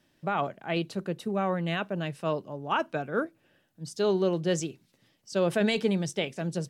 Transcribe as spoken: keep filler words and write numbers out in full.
about. I took a two-hour nap and I felt a lot better. I'm still a little dizzy. So if I make any mistakes, I'm just